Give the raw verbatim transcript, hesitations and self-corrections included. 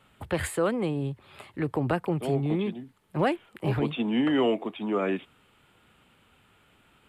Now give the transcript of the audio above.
personne et le combat continue. On continue. Ouais, on oui. continue, on continue à